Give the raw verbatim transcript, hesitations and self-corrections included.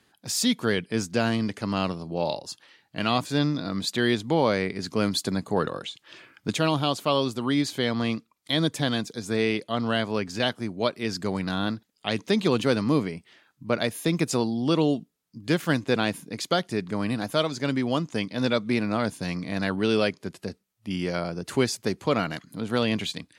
A secret is dying to come out of the walls, and often a mysterious boy is glimpsed in the corridors. The Charnel House follows the Reeves family and the Tennants as they unravel exactly what is going on. I think you'll enjoy the movie, but I think it's a little different than I th- expected going in. I thought it was going to be one thing, ended up being another thing, and I really liked the the the, uh, the twist that they put on it. It was really interesting.